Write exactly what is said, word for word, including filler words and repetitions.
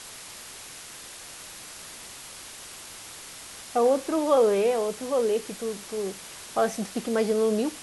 É outro rolê, é outro rolê que tu, tu fala assim, tu fica imaginando mil